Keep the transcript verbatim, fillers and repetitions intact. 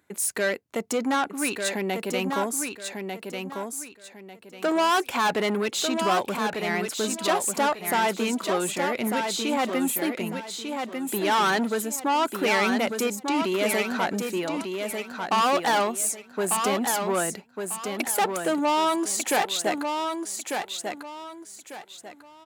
skirt that did not reach her naked ankles. The log cabin in which she dwelt with her parents was just outside the enclosure in which she had been sleeping. Beyond was a small clearing that did duty as a cotton field. All else was dense wood, except the long stretch that